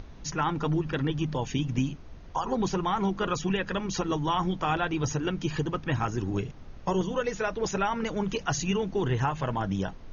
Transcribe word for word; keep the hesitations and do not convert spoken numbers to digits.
इस्लाम कबूल करने की तौफीक दी और वो मुसलमान होकर रसूल अकरम सल्लल्लाहु ताला अलैहि वसल्लम की खिदमत में हाजिर हुए और हुजूर अलैहिस्सलातु वस्सलाम ने उनके असीरों को रिहा फरमा दिया।